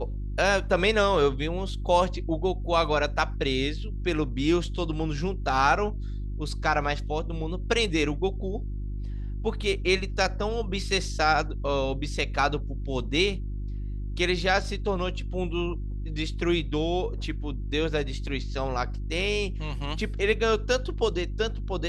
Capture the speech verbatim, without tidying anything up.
É, também não, eu vi uns cortes. O Goku agora tá preso pelo BIOS, todo mundo juntaram os caras mais fortes do mundo, prenderam o Goku, porque ele tá tão obsessado, obcecado por poder, que ele já se tornou tipo um do destruidor, tipo Deus da destruição lá que tem. Uhum. Tipo, ele ganhou tanto poder, tanto poder,